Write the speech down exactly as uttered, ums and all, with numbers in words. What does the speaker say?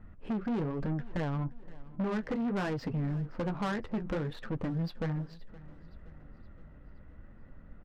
He reeled and fell, nor could he rise again, for the heart had burst within his breast.